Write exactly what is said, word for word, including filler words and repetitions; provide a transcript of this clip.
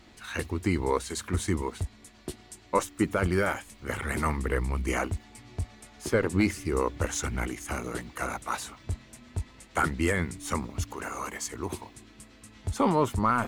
ejecutivos exclusivos, hospitalidad de renombre mundial, servicio personalizado en cada paso. También somos curadores de lujo. Somos más